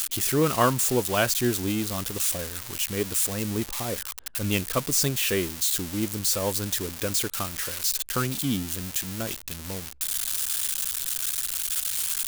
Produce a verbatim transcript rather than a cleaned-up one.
He threw an armful of last year's leaves onto the fire, which made the flame leap higher, and the encompassing shades to weave themselves into a denser contrast, turning eve into night in a moment.